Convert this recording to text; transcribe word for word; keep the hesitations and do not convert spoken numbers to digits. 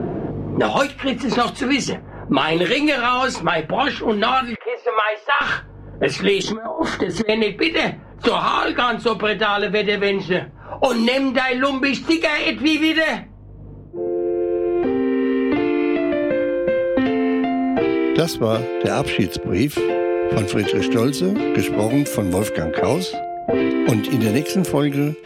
Na, heute kriegt es noch zu wissen. Mein Ringe raus, mein Brosch und Nadelkissen, mein Sach. Es lese mir auf, das wär nicht bitte. So hall ganz so brutale Wetterwünsche. Und nimm dein lumpisch Dicker etwie wieder. Das war der Abschiedsbrief von Friedrich Stolze, gesprochen von Wolfgang Kraus. Und in der nächsten Folge